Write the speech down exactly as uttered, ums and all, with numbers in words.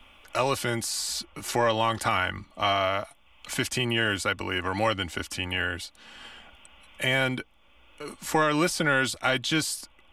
elephants for a long time, uh, fifteen years, I believe, or more than fifteen years. And for our listeners, I just